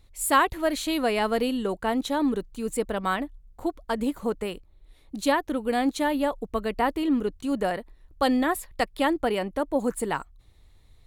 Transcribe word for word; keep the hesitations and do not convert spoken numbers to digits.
साठ वर्षे वयावरील लोकांच्या मृत्यूचे प्रमाण खूप अधिक होते, ज्यात रुग्णांच्या या उपगटातील मृत्यूदर पन्नास टक्क्यांपर्यंत पोहोचला.